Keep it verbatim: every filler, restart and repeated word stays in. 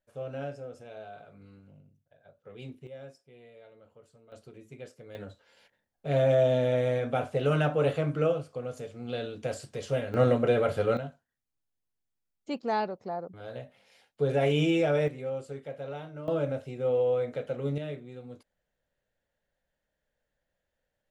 zonas, o sea, mm, provincias que a lo mejor son más turísticas que menos. Eh, Barcelona, por ejemplo, conoces, el- te, te suena, ¿no? El nombre de Barcelona, Sí, claro, claro. ¿vale? Pues ahí, a ver, yo soy catalán, ¿no? He nacido en Cataluña, he vivido mucho